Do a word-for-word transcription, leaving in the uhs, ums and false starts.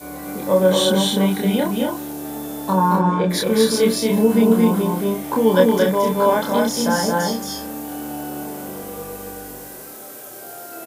other snowflake reel, um, exclusive moving, moving, collectible card inside.